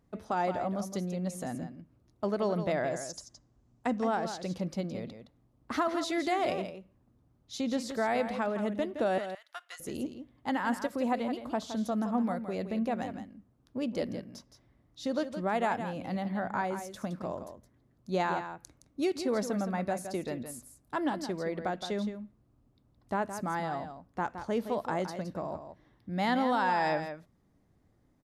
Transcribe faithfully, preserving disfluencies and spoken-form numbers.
Applied almost in unison, a little embarrassed. I blushed and continued. How was your day? She described how it had been good, but busy, and asked if we had any questions on the homework we had been given. We didn't. She looked right at me, and in her eyes twinkled. Yeah, you two are some of my best students. I'm not too worried about you. That smile, that playful eye twinkle. Man alive!